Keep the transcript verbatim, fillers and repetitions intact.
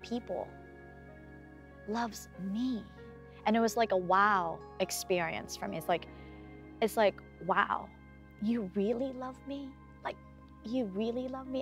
people loves me. And it was like a wow experience for me. It's like, it's like, wow, you really love me? Like, you really love me?